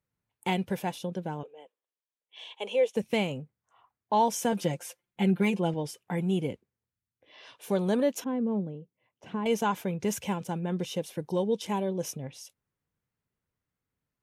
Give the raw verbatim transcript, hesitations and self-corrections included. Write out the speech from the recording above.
and professional development. And here's the thing, all subjects and grade levels are needed. For a limited time only, T I E is offering discounts on memberships for Global Chatter listeners.